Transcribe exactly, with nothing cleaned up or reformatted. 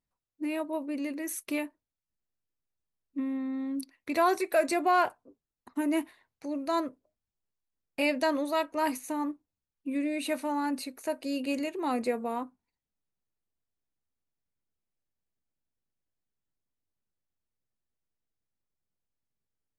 Ne yapabiliriz ki? Hmm, birazcık acaba hani buradan evden uzaklaşsan yürüyüşe falan çıksak iyi gelir mi acaba?